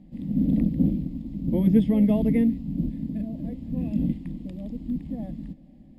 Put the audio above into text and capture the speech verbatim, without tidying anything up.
What was this run called again? L X cross, the level two track.